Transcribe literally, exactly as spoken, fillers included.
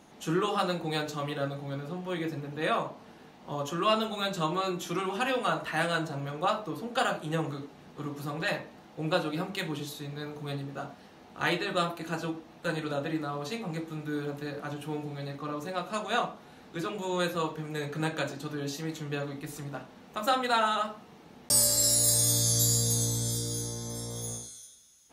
줄로 하는 공연 점이라는 공연을 선보이게 됐는데요. 어, 줄로 하는 공연 점은 줄을 활용한 다양한 장면과 또 손가락 인형극으로 구성된 온 가족이 함께 보실 수 있는 공연입니다. 아이들과 함께 가족 단위로 나들이 나오신 관객분들한테 아주 좋은 공연일 거라고 생각하고요. 의정부에서 뵙는 그날까지 저도 열심히 준비하고 있겠습니다. 감사합니다.